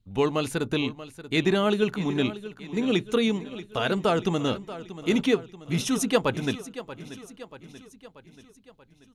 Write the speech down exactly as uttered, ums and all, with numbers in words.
Football മത്സരത്തിൽ എതിരാളികൾക്ക് മുന്നിൽ നിങ്ങൾ ഇത്രയും തരം താഴ്ത്തുമെന്ന് എനിക്ക് വിശ്വസിക്കാൻ പറ്റുന്നില്ല.